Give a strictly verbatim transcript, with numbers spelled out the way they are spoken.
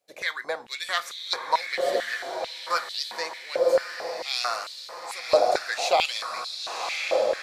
I can't remember, but it has a moment in it. But I think when uh, someone took a shot at me,